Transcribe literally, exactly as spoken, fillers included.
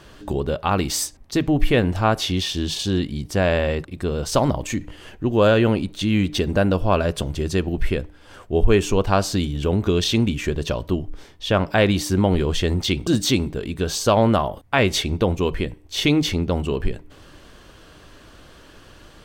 国的 Alice 这部片，它其实是以在一个烧脑剧，如果要用一句简单的话来总结这部片，我会说它是以荣格心理学的角度，向《爱丽丝梦游仙境》致敬的一个烧脑爱情动作片、亲情动作片。